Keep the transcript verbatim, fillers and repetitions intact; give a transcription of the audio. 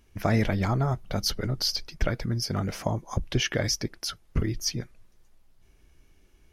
Vajrayana dazu benutzt, die dreidimensionale Form optisch-geistig zu projizieren.